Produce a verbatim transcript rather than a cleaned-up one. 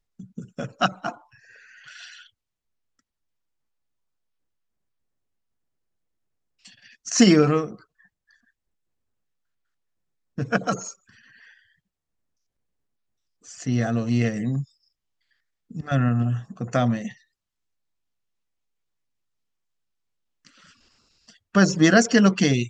Sí, bro. Sí, a lo bien. No, no, no, contame. Pues vieras que lo que,